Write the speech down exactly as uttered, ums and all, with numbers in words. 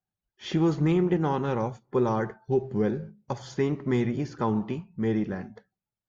She was named in honor of Pollard Hopewell of Saint Mary's County, Maryland.